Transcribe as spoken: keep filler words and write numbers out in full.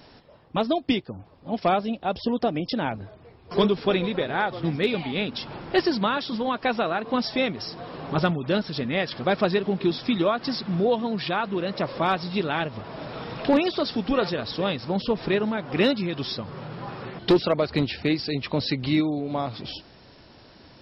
Mas não picam, não fazem absolutamente nada. Quando forem liberados no meio ambiente, esses machos vão acasalar com as fêmeas. Mas a mudança genética vai fazer com que os filhotes morram já durante a fase de larva. Com isso, as futuras gerações vão sofrer uma grande redução. Todos os trabalhos que a gente fez, a gente conseguiu uma